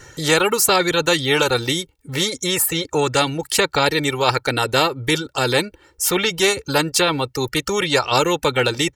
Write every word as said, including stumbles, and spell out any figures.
ಎರಡು ಸಾವಿರದ ಏಳರಲ್ಲಿ, ವಿಇಸಿಒದ ಮುಖ್ಯ ಕಾರ್ಯನಿರ್ವಾಹಕನಾದ ಬಿಲ್ ಅಲೆನ್, ಸುಲಿಗೆ, ಲಂಚ ಮತ್ತು ಪಿತೂರಿಯ ಆರೋಪಗಳಲ್ಲಿ